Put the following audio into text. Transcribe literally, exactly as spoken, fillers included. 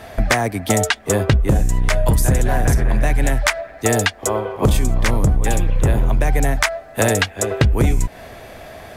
I'm back again, yeah, yeah. Oh, say less, I'm back in that, yeah. What you doing, yeah, yeah. I'm back in that, hey, where you?